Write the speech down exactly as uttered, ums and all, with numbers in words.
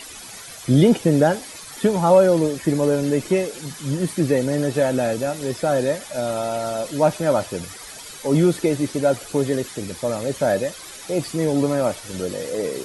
LinkedIn'den tüm havayolu firmalarındaki üst düzey menajerlerden vesaire e, ulaşmaya başladım. O use case işte biraz projeleştirdim falan vesaire. Hepsini yollamaya başladım böyle. E,